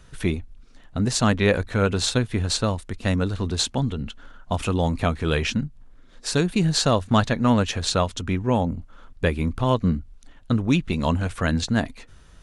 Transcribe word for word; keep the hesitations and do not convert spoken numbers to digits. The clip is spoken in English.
Sophie, and this idea occurred as Sophie herself became a little despondent after long calculation. Sophie herself might acknowledge herself to be wrong, begging pardon, and weeping on her friend's neck.